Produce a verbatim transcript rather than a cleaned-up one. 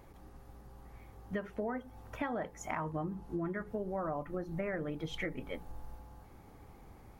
The fourth Telex album, Wonderful World, was barely distributed.